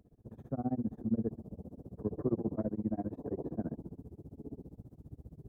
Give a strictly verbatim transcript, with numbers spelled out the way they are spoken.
signed and submitted for approval by the United States Senate.